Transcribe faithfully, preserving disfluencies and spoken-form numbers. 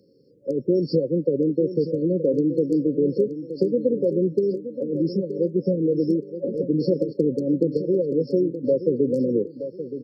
চলছে, এখন তদন্ত শেষ হয়নি, তদন্ত কিন্তু চলছে। সেক্ষেত্রে তদন্তের বিষয়ে আরো কিছু আমরা যদি পুলিশের কাছ থেকে জানতে পারি অবশ্যই দর্শকদের জানাবো।